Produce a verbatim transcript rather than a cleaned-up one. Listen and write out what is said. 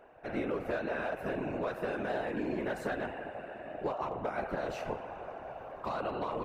أعدل ثلاثا وثمانين سنة وأربعة أشهر. قال الله